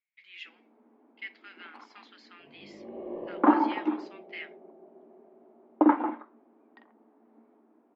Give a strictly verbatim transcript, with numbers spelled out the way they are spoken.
Dijon, quatre-vingts cent soixante-dix, La Rosière en Santerre.